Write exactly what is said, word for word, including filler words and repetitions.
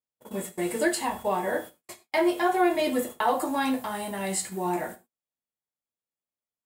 with regular tap water, and the other I made with alkaline ionized water.